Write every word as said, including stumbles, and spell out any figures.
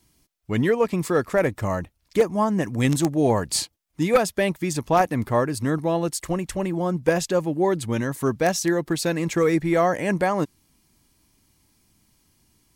When you're looking for a credit card, get one that wins awards. The U S Bank Visa Platinum Card is NerdWallet's twenty twenty-one Best of Awards winner for Best zero percent Intro A P R and Balance.